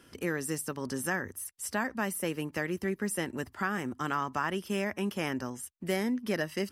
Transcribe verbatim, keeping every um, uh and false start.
Irresistible desserts. Start by saving thirty-three percent with Prime on all body care and candles. Then get a fifty